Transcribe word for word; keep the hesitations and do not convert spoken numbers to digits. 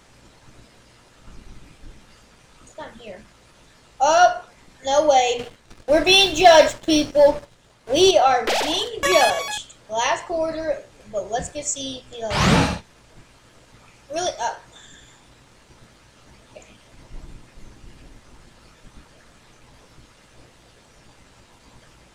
It's not here. Oh, no way. We're being judged, people. We are being judged. Last quarter, but let's get see. You know, really up. Okay.